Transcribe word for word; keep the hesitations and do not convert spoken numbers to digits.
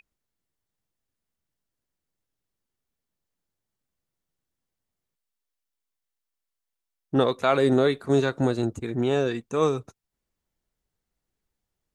No, claro, y no, y comienza como a sentir miedo y todo.